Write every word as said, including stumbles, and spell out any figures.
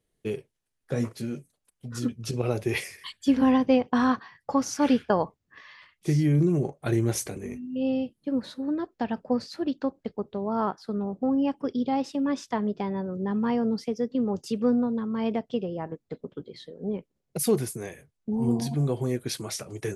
で、外注、じ、自腹でっ自腹で、ああ、こっそりと。ていうのもありましたね。ええ、でもそうなったらこっそりとってことは、その翻訳依頼しましたみたいなの名前を載せずにもう自分の名前だけでやるってことですよね。そうですね。もう自分おー、が翻訳しましたみたい